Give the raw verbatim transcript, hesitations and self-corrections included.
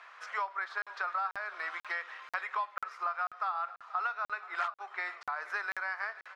Rescue operation चल रहा है। नेवी के हेलीकॉप्टर्स लगातार अलग अलग इलाकों के जायजे ले रहे हैं।